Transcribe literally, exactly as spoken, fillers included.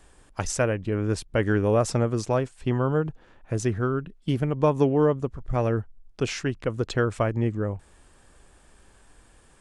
"I said I'd give this beggar the lesson of his life," he murmured, as he heard, even above the whir of the propeller, the shriek of the terrified Negro.